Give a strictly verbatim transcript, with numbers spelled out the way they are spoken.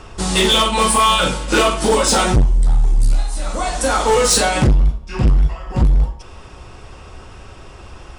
He love my van, love portion. Portion.